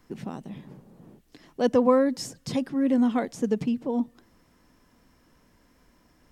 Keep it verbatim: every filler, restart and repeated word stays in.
Father. Let the words take root in the hearts of the people.